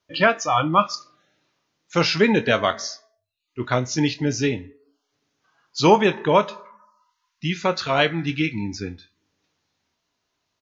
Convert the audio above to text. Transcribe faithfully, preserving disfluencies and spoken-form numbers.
Kerze anmachst, verschwindet der Wachs. Du kannst sie nicht mehr sehen. So wird Gott die vertreiben, die gegen ihn sind.